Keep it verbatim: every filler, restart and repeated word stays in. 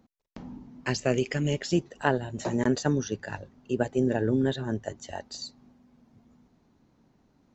Es dedica amb èxit a l'ensenyança musical i va tindre alumnes avantatjats.